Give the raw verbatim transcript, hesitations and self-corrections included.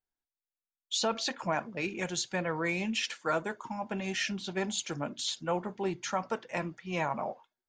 Subsequently, it has been arranged for other combinations of instruments, notably trumpet and piano.